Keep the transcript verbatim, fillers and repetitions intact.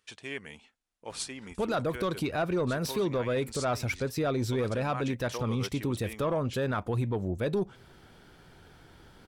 Podľa doktorky Avril Mansfieldovej, ktorá sa špecializuje v rehabilitačnom inštitúte v Toronte na pohybovú vedu,